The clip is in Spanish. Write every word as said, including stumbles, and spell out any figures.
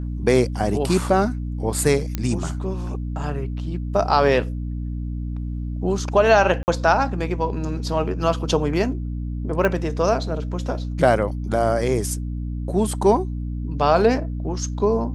B, Arequipa. Uf. O C, Lima. Cusco, Arequipa. A ver. Cusco. ¿Cuál era la respuesta A? Que me equipo... no, se me olvidó, no la he escuchado muy bien. ¿Me puedo repetir todas las respuestas? Claro, la es Cusco. Vale, Cusco.